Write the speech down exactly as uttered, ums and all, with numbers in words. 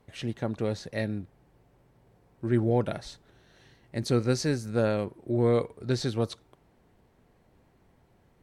actually come to us and reward us. And so this is the this is what's